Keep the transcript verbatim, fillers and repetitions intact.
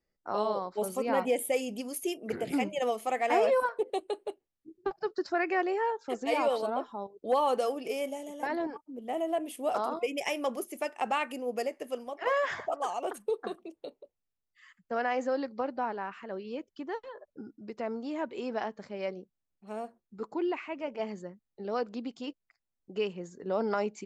اه اه وصفات نادية فظيعة. السيد دي بصي بتخني لما بتفرج عليها بس. ايوه، برضه بتتفرجي عليها فظيعة ايوه والله. بصراحة. واقعد اقول ايه، لا لا لا مش وفعلا. هعمل، لا لا لا مش وقت، اه. وتلاقيني قايمه بصي فجاه بعجن وبلت في المطبخ طلع على طول. طب انا عايزة اقولك برضه على حلويات كده، بتعمليها بايه بقى؟ تخيلي. ها. بكل حاجة جاهزة، اللي هو تجيبي كيك جاهز اللي هو النايتي